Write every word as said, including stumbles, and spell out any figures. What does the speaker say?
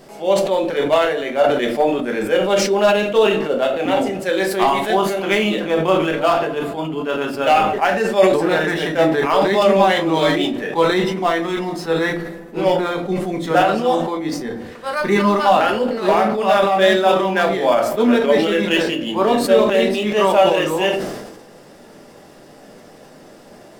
A fost o întrebare legată de fondul de rezervă și una retorică. Dacă n-ați înțeles-o, evident că... Au fost trei întrebări legate de fondul de rezervă. Da, haideți, vă rog, să ne respectăm. Colegii mai noi, colegii mai noi nu înțeleg cum funcționează o comisie. Prin urmare, fac un apel la dumneavoastră, domnule președinte, vă rog să-mi permiteți să adresez...